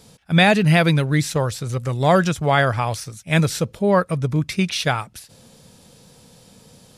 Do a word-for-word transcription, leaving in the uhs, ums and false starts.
Imagine having the resources of the largest wirehouses and the support of the boutique shops.